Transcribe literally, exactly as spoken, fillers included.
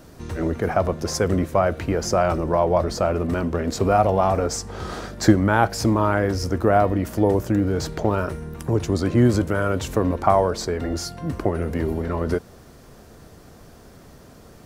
And we could have up to seventy-five P S I on the raw water side of the membrane. So that allowed us to maximize the gravity flow through this plant, which was a huge advantage from a power savings point of view. You know,